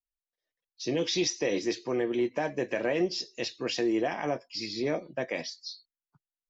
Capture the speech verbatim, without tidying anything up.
Si no existeix disponibilitat de terrenys, es procedirà a l'adquisició d'aquests.